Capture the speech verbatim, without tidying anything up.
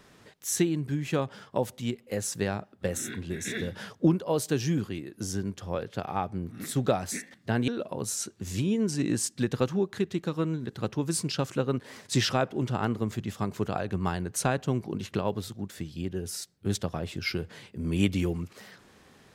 Zehn Bücher auf die S W R-Bestenliste. Und aus der Jury sind heute Abend zu Gast Danielle aus Wien. Sie ist Literaturkritikerin, Literaturwissenschaftlerin. Sie schreibt unter anderem für die Frankfurter Allgemeine Zeitung und ich glaube so gut für jedes österreichische Medium.